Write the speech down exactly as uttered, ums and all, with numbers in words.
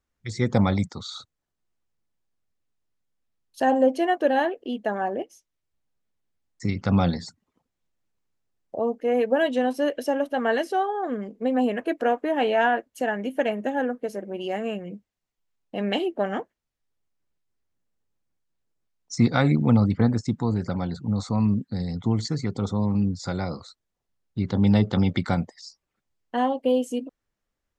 Especie de tamalitos. O sea, leche natural y tamales. Sí, tamales. Ok, bueno, yo no sé, o sea, los tamales son, me imagino que propios allá serán diferentes a los que servirían en, en México, ¿no? Sí, hay, bueno, diferentes tipos de tamales. Unos son eh, dulces y otros son salados. Y también hay también picantes. Ah, ok, sí.